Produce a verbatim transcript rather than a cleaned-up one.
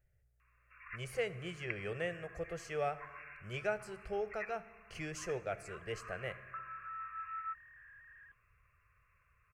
にせんにじゅうよねんの今年はにがつとおかが旧正月でしたね。